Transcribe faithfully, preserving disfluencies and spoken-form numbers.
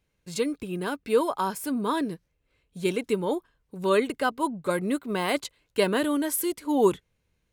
Argentina پیوٚو آسمانہٕ ییٚلہ تمو ورلڈ کپک گۄڈنیک میچ کیمرونس سۭتۍ ہوٗر۔